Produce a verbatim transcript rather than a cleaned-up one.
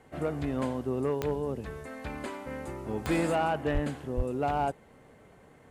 Dentro al mio dolore, dove va dentro la